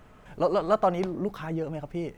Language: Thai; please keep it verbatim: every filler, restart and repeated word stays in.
แล้วแล้วตอนนี้ลูกค้าเยอะไหมครับพี่